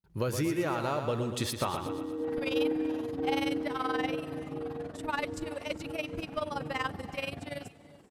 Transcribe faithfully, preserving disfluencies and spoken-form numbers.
वज़ीर आला Balochistan. And I try to educate people about the dangers